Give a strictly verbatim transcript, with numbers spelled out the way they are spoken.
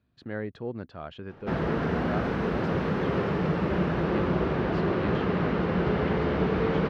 Mary told Natasha that those words were about the